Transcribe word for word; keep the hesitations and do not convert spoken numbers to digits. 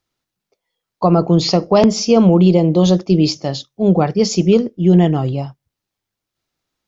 Com a conseqüència moriren dos activistes, un guàrdia civil i una noia.